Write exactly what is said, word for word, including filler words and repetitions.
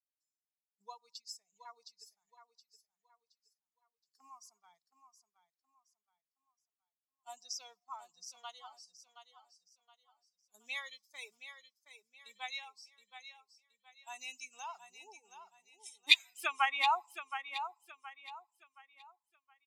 what would you say? How would you define? How would you define? How would you define? Come on, somebody. Come on, somebody. Come on, somebody. Come on, somebody. Undeserved pardon. Somebody else. Somebody else. Somebody else. Unmerited faith. Merited faith. Anybody else? Anybody else? Anybody else? Unending love. Unending love. Unending love. Somebody else. Somebody else. Somebody else. Somebody else. Somebody.